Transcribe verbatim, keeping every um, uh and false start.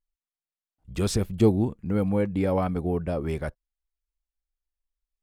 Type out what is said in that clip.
Joseph Njogu niwe mwendia wa mĩgũnda wĩ gatũ.